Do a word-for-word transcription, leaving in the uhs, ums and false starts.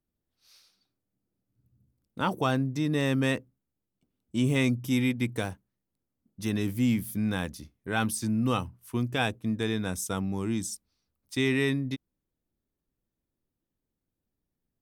nakwa ndị na-eme ihe nkiri dịka Genevieve Nnaji, Ramsey Nouah, Funke Akindele na Sam Morris chere ndị